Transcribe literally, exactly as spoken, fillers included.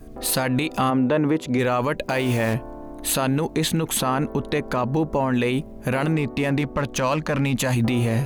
ਸਾਡੀ ਆਮਦਨ ਵਿੱਚ ਗਿਰਾਵਟ ਆਈ ਹੈ। ਸਾਨੂੰ ਇਸ ਨੁਕਸਾਨ ਉੱਤੇ ਕਾਬੂ ਪਾਉਣ ਲਈ ਰਣਨੀਤੀਆਂ ਦੀ ਪੜਚੋਲ ਕਰਨੀ ਚਾਹੀਦੀ ਹੈ।